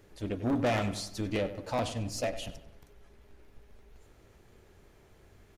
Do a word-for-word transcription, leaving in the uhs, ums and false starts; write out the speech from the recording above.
to the boot bands to their percussion section.